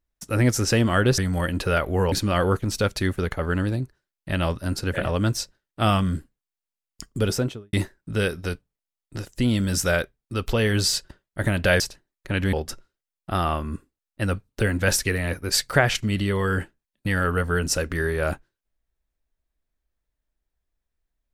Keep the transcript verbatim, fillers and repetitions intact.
I think it's the same artist, getting more into that world. Some of the artwork and stuff too for the cover and everything, and all and some different okay. elements. Um, but essentially, the the the theme is that the players are kind of dived, kind of doing old, um, and the, they're investigating this crashed meteor near a river in Siberia.